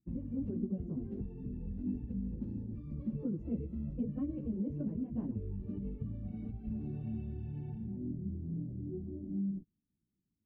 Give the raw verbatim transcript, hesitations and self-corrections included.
Fruto en tu corazón. Con ustedes, el padre Ernesto María Caro.